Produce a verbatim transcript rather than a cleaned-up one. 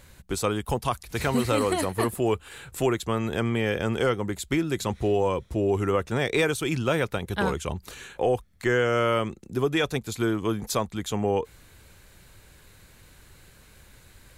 kontakter kan man säga då, liksom, för att få, få liksom en, en, en ögonblicksbild liksom, på, på hur det verkligen är. Är det så illa helt enkelt då? Ja. Liksom? Och eh, det var det jag tänkte skulle vara intressant liksom att